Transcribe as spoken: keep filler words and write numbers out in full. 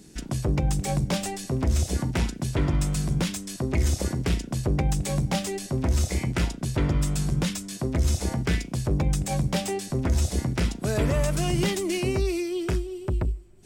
Wherever you need